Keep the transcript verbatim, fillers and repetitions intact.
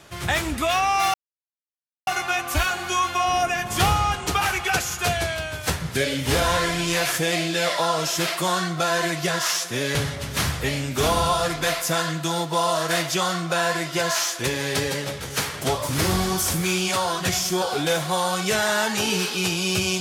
انگار به تن دوباره جان برگشته، دلگرمی خیلی عاشقان برگشته، انگار به تن دوباره جان برگشته. ققنوس میان شعله ها یعنی این